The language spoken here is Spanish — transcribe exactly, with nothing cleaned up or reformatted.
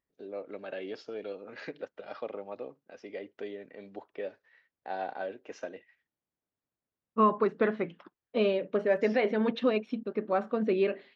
lo, lo maravilloso de lo- los trabajos remotos, así que ahí estoy en, en búsqueda a, a ver qué sale. Oh, pues perfecto. Eh, pues Sebastián, te deseo mucho éxito, que puedas conseguir